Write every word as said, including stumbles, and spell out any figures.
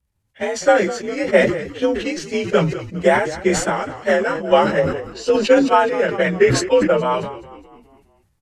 ऐसा इसलिए है क्योंकि सीरम गैस के साथ फैला हुआ है, सूजन वाले अपेंडिक्स को दबाव